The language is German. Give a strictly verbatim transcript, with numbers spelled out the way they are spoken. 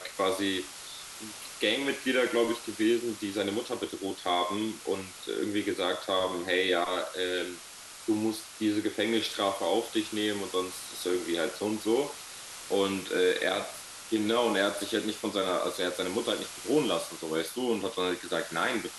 quasi Gangmitglieder, glaube ich, gewesen, die seine Mutter bedroht haben und irgendwie gesagt haben, hey, ja, äh, du musst diese Gefängnisstrafe auf dich nehmen und sonst ist irgendwie halt so und so. Und äh, er hat, genau, und er hat sich halt nicht von seiner, also er hat seine Mutter halt nicht bedrohen lassen, so weißt du, und hat dann halt gesagt, nein,